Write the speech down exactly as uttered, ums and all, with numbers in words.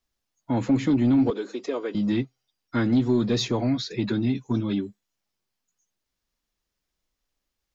En fonction du nombre de critères validés, un niveau d'assurance est donné au noyau.